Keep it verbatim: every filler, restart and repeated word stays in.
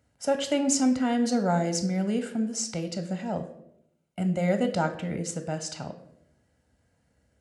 Such things sometimes arise merely from the state of the health, and there the doctor is the best help.